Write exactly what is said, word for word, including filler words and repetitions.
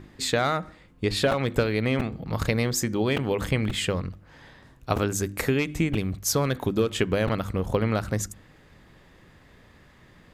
שעה, ישר מתארגנים, מכינים סידורים והולכים לישון. אבל זה קריטי למצוא נקודות שבהם אנחנו יכולים להכניס